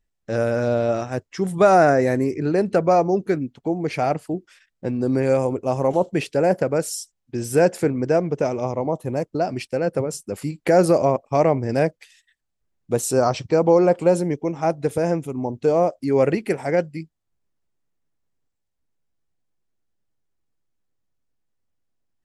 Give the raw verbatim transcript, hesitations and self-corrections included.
آه هتشوف بقى يعني اللي انت بقى ممكن تكون مش عارفه، ان م- الاهرامات مش ثلاثة بس، بالذات في الميدان بتاع الاهرامات هناك. لا مش ثلاثة بس، ده في كذا أه- هرم هناك. بس عشان كده بقول لك لازم يكون حد فاهم في المنطقة يوريك الحاجات دي.